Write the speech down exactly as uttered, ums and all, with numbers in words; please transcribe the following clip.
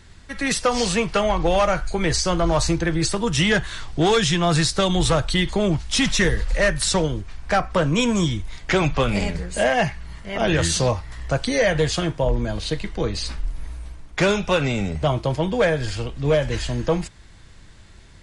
Estamos então agora começando a nossa entrevista do dia. Hoje nós estamos aqui com o teacher Edson Campanini. Campanini. É, Ederson. Olha só. Tá aqui Ederson e Paulo Melo, você que pôs. Campanini. Não, estamos falando do Ederson, do Ederson. Então